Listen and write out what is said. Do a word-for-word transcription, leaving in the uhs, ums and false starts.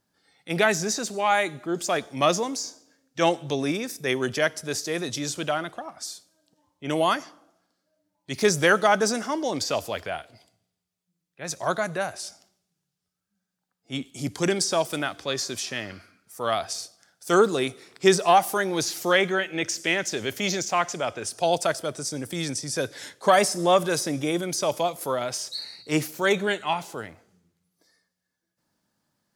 And guys, this is why groups like Muslims don't believe, they reject to this day that Jesus would die on a cross. You know why? Because their God doesn't humble himself like that. Guys, our God does. He, he put himself in that place of shame for us. Thirdly, his offering was fragrant and expansive. Ephesians talks about this. Paul talks about this in Ephesians. He says, Christ loved us and gave himself up for us, a fragrant offering.